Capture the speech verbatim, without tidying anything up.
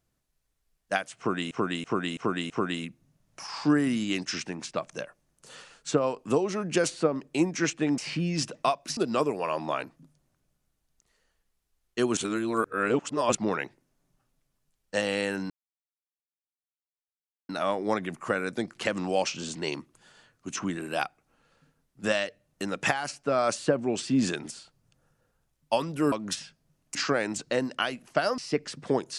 That's pretty, pretty, pretty, pretty, pretty, pretty interesting stuff there. So those are just some interesting teased ups. Another one online. It was, it was not this morning. And I don't want to give credit. I think Kevin Walsh is his name who tweeted it out. That in the past uh, several seasons, underdogs trends, and I found six points.